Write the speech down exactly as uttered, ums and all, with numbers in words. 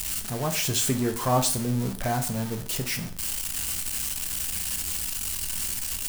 I watched this figure cross the moonlit path and enter the kitchen.